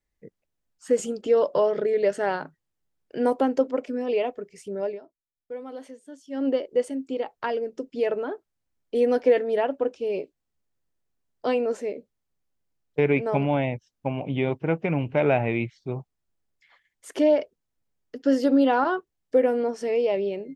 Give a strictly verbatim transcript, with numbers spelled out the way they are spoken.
Se sintió horrible, o sea, no tanto porque me doliera, porque sí me dolió, pero más la sensación de, de sentir algo en tu pierna y no querer mirar porque, ay, no sé, Pero ¿y no. cómo es? Como, yo creo que nunca las he visto. Es que, pues yo miraba, pero no se veía bien.